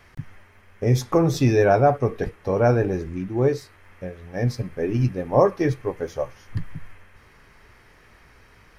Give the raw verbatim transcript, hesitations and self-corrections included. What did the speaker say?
És considerada protectora de les vídues, els nens en perill de mort i els professors.